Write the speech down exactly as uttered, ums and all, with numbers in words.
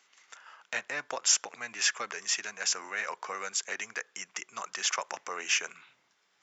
An airport spokesman described the incident as a rare occurrence, adding that it did not disrupt operations.